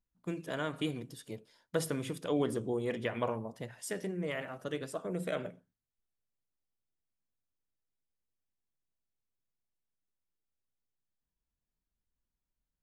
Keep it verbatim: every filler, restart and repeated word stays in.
كنت انام فيها من التفكير. بس لما شفت اول زبون يرجع مره مرتين حسيت اني يعني على طريقه صح وانه في امل.